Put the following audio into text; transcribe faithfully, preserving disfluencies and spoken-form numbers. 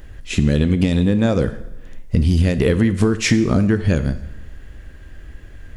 She met him again in another, and he had every virtue under heaven.